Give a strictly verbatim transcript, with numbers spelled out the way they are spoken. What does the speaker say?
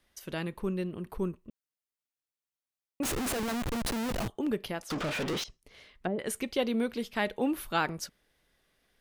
für deine Kundinnen und Kunden. Instagram funktioniert auch umgekehrt super für dich, weil es gibt ja die Möglichkeit, Umfragen zu